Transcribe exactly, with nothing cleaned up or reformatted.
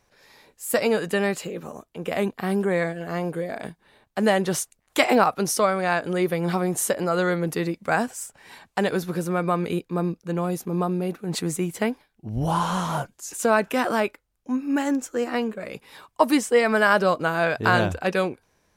sitting at the dinner table and getting angrier and angrier, and then just getting up and storming out and leaving and having to sit in the other room and do deep breaths. And it was because of my mum eat mum the noise my mum made when she was eating. What? So I'd get like mentally angry. Obviously I'm an adult now, yeah. and I don't